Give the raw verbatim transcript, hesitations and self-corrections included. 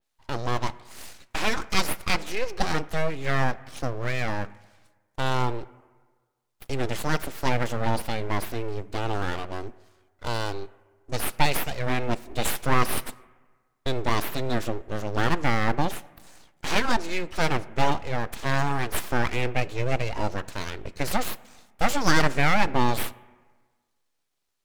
I love it. How, as, as you've gone through your career, um, you know, there's lots of flavors of real estate investing. You've done a lot of them. Um, the space that you're in with distressed investing, there's a, there's a lot of variables. How have you kind of built your tolerance for ambiguity over time? Because there's, there's a lot of variables